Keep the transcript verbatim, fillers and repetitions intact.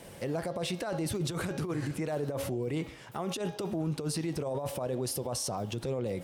e la capacità dei suoi giocatori di tirare da fuori, a un certo punto si ritrova a fare questo passaggio, te lo leggo.